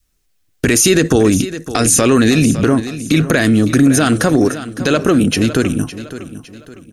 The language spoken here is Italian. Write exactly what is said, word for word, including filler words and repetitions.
Presiede poi, al Salone del Libro, il premio Grinzane Cavour della provincia di Torino.